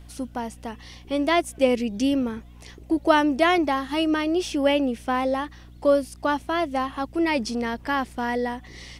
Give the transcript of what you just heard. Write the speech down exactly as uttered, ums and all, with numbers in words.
superstar, and that's the Redeemer. Kukua mdanda haimaanishi we ni fala, cause kwa Father hakuna jina kaa fala.